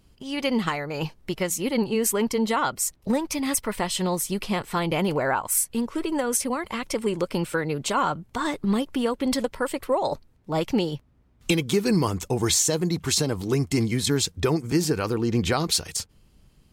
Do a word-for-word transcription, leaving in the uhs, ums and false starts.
You didn't hire me because you didn't use LinkedIn Jobs. LinkedIn has professionals you can't find anywhere else, including those who aren't actively looking for a new job, but might be open to the perfect role, like me. In a given month, over seventy percent of LinkedIn users don't visit other leading job sites.